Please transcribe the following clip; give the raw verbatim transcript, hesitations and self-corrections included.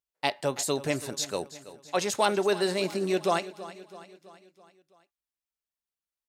at Dogsthorpe Infant School. I just wonder whether there's anything you'd like